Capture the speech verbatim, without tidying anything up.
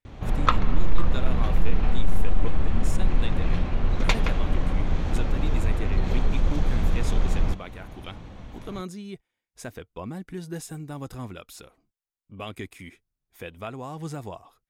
Des milliers de dollars en frais et faites pas une scène d'intérêt. Avec la banque Q, vous obtenez des intérêts élevés et aucun frais sur des services bancaires courants. Autrement dit, ça fait pas mal plus de scènes dans votre enveloppe, ça. Banque Q. Faites valoir vos avoirs.